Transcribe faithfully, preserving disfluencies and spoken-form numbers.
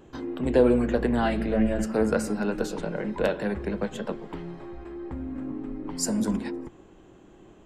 तुम्ही त्यावेळी म्हटलं ते मी ऐकलं आणि आज खरंच असं झालं तसं झालं आणि त्या व्यक्तीला पश्चाताप होतो. समजून घ्या.